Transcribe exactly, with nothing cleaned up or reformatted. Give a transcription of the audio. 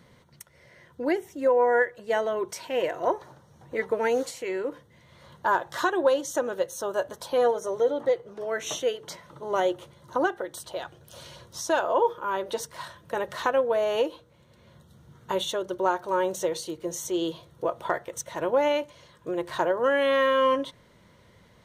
With your yellow tail, you're going to uh, cut away some of it so that the tail is a little bit more shaped like a leopard's tail. So I'm just going to cut away. I showed the black lines there so you can see what part gets cut away. I'm going to cut around.